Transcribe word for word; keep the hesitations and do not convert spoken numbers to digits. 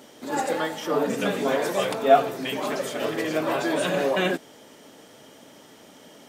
Just to make sure there's nothing there. Yeah.